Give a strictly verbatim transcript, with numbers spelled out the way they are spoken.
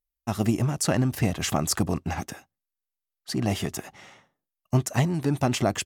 Haare wie immer zu einem Pferdeschwanz gebunden hatte. Sie lächelte, und einen Wimpernschlag